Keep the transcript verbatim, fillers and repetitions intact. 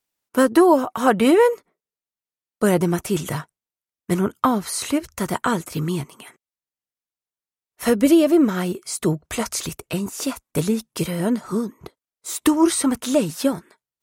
Vadå, har du en? Började Matilda, men hon avslutade aldrig meningen. För bredvid Maj stod plötsligt en jättelik grön hund, stor som ett lejon.